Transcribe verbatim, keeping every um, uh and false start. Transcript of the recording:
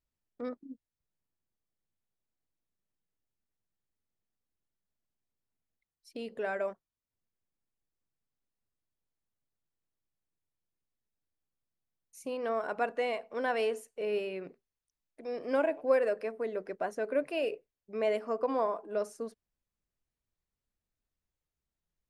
Ujú. Sí, claro. Sí, no, aparte, una vez, eh, n- no recuerdo qué fue lo que pasó, creo que me dejó como los sus